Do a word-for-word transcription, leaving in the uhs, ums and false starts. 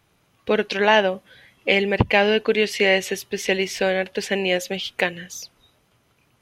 Por otro lado, el mercado de curiosidades se especializó en artesanías mexicanas.